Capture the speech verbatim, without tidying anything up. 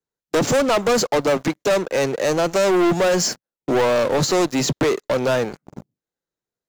The phone numbers of the victim and another woman's were also displayed online.